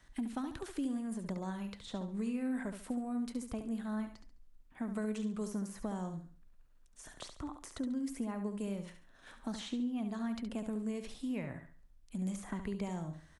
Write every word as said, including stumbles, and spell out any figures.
and vital feelings of delight shall rear her form to a stately height, her virgin bosom swell. Such thoughts to Lucy I will give, while she and I together live here, in this happy dell.